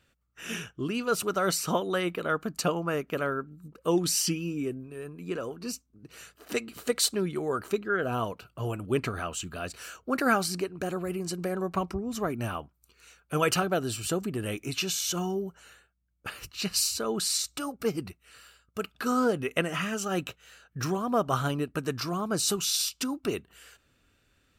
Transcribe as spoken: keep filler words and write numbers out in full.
Leave us with our Salt Lake and our Potomac and our O C and, and you know, just fig- fix New York. Figure it out. Oh, and Winter House, you guys. Winter House is getting better ratings than Vanderpump Rules right now. And when I talk about this with Sophie today, it's just so, just so stupid, but good. And it has like drama behind it, but the drama is so stupid.